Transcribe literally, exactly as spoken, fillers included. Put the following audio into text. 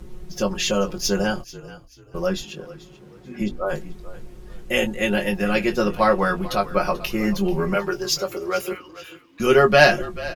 Just tell him to shut up and sit down. Sit down. Relationship. He's right. He's right. And and and then I get to the part where we talk about how kids will remember this stuff for the rest of their life, good or bad.